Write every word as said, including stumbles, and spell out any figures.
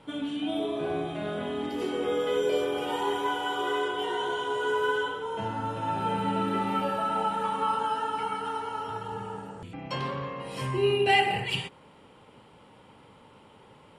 Verde.